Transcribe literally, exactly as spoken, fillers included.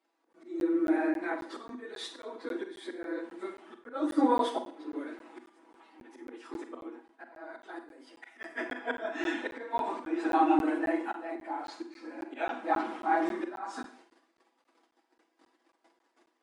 die hem uh, naar het groen willen stoten. Dus uh, we beloven nog wel spannend te worden. Bent u een beetje goed in boden? Een uh, klein beetje. Ik heb wel wat meegedaan aan de, aan de N K's. Dus, uh, ja? Ja, maar nu de laatste